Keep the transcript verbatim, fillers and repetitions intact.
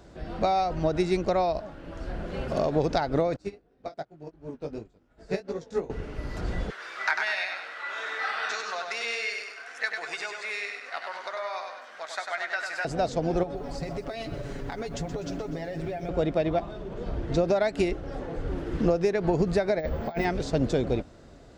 मोदी जी बहुत आग्रह अच्छी बहुत गुरुत्व दे से दृष्टि आम जो नदी बोही जाऊँगी आपंकर वर्षा पानीटा सीधा सीधा समुद्र को से आम छोट छोट बैरेज भी आम कर जो द्वारा कि नदी रे बहुत जगह पानी आम संचय कर।